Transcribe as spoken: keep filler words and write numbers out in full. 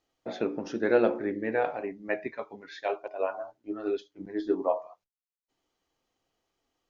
Se'l considera la primera aritmètica comercial catalana i una de les primeres d'Europa.